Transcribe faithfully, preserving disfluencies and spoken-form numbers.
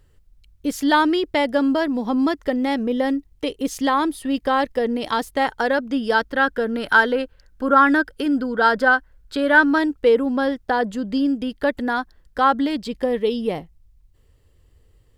इस्लामी पैगम्बर मुहम्मद कन्नै मिलन ते इस्लाम स्वीकार करने आस्तै अरब दी यात्रा करने आह्‌ले पुराणक हिंदू राजा चेरामन पेरुमल ताजुद्दीन दी घटना काबले जिकर रेही ऐ।